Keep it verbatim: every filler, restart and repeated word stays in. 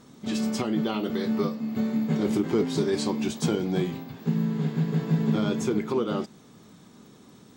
Just to tone it down a bit, but uh, for the purpose of this, I've just turned the uh, turn the colour down.